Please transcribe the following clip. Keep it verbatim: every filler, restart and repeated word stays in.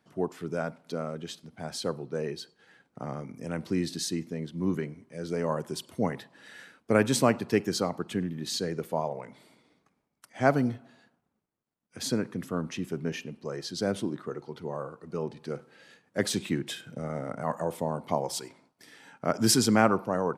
support for that uh, just in the past several days. Um, and I'm pleased to see things moving as they are at this point. But I'd just like to take this opportunity to say the following. Having a Senate-confirmed chief of mission in place is absolutely critical to our ability to execute uh, our, our foreign policy. Uh, this is a matter of priority.